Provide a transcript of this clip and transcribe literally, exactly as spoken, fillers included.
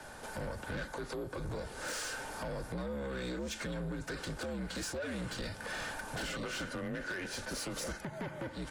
Вот, у меня какой-то опыт был. Вот, ну и ручки у него были такие тоненькие, слабенькие. Ты что, что это микро эти ты, собственно? И